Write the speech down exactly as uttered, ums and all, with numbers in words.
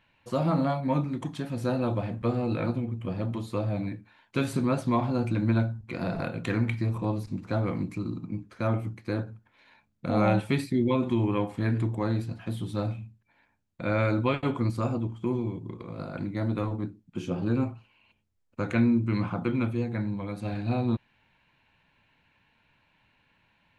الصراحة أنا المواد اللي كنت شايفها سهلة وبحبها الأناتومي كنت بحبه الصراحة يعني. ترسم رسمة واحدة هتلم لك آه، كلام كتير خالص متكعبل متل- متكعبل في الكتاب. آه، اه. الفيسيو برضه لو فهمته كويس هتحسه سهل. آه، البايو كان صراحة دكتور آه، يعني جامد أوي بت- بيشرح لنا، فكان بمحببنا فيها كان مسهلها